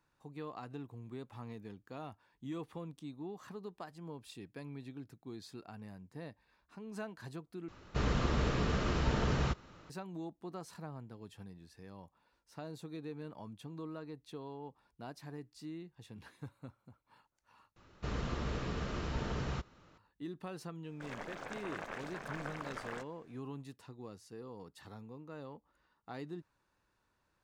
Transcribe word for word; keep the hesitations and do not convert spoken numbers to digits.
혹여 아들 공부에 방해될까 이어폰 끼고 하루도 빠짐없이 백뮤직을 듣고 있을 아내한테 항상 가족들을 세상 무엇보다 사랑한다고 전해주세요. 사연 소개되면 엄청 놀라겠죠. 나 잘했지 하셨나요? 일팔삼육 님, 백디 어제 등산 가서 요런 짓 하고 왔어요. 잘한 건가요? 아이들